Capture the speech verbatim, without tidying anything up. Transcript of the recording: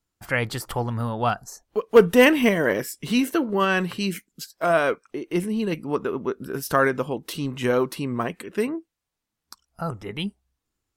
after I just told him who it was. Well, Dan Harris, he's the one, he's, uh, isn't he like what, what started the whole Team Joe, Team Mike thing? Oh, did he?